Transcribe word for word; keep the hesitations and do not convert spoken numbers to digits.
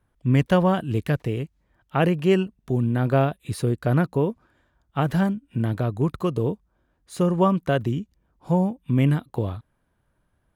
ᱢᱮᱛᱟᱣᱟᱜ ᱞᱮᱠᱟᱛᱮ ᱟᱨᱮᱜᱮᱞ ᱯᱩᱱ ᱱᱟᱜᱟ ᱤᱥᱚᱭ ᱠᱟᱱᱟᱠᱚ, ᱟᱫᱷᱟᱱ ᱱᱟᱜᱟ ᱜᱩᱴ ᱠᱚᱫᱚ ᱥᱚᱨᱣᱟᱢ ᱛᱟᱫᱤ ᱦᱚᱸ ᱢᱮᱱᱟᱜ ᱠᱚᱣᱟ ᱾